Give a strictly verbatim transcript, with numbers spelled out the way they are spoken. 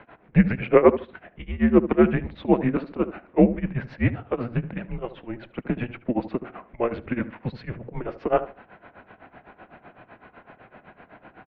desejados e para a gente só resta obedecer às determinações para que a gente possa, o mais breve possível, começar